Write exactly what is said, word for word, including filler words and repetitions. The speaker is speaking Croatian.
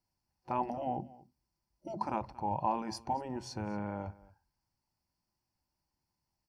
Tamo ukratko, ali spominju se